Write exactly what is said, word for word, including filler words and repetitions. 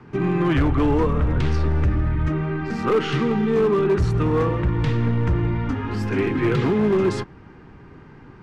Ну гладь зашумела листва, встрепенулась